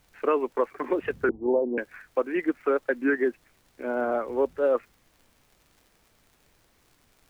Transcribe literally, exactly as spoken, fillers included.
Сразу проснулось это желание подвигаться, побегать. Вот